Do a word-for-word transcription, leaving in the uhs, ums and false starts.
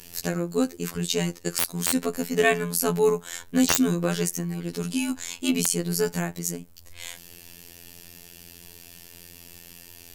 второй год и включает экскурсию по кафедральному собору, ночную божественную литургию и беседу за трапезой.